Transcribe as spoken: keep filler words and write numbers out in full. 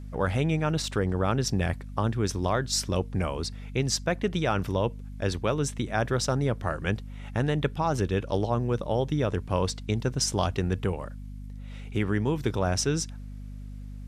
or hanging on a string around his neck onto his large sloped nose, inspected the envelope as well as the address on the apartment, and then deposited along with all the other post into the slot in the door. He removed the glasses,